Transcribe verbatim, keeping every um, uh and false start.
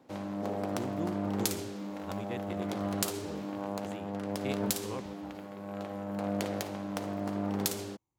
হামিদে তেলেগু ভাষাত কয়, যি এই অঞ্চলৰ ভাষা।